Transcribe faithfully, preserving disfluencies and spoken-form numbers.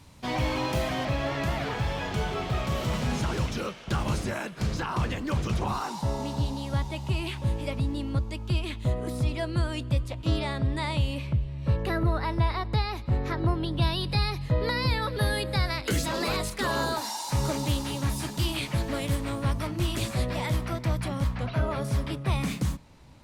右には敵、左にも敵、後ろ向いてちゃいらない。顔洗って歯も磨いて前を向いたらいざ Let's go。 コンビニは好き、燃えるのはゴミ、やることちょっと多すぎて